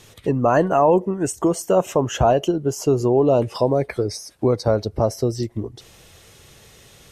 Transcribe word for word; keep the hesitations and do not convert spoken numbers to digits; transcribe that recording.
In meinen Augen ist Gustav vom Scheitel bis zur Sohle ein frommer Christ, urteilte Pastor Sigmund.